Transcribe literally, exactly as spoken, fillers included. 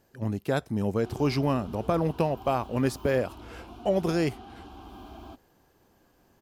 On est quatre, mais on va être rejoint dans pas longtemps par, on espère, André